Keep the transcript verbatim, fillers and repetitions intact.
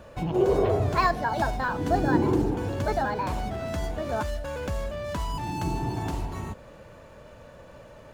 他要找有道，为什么呢？为什么呢？为什么？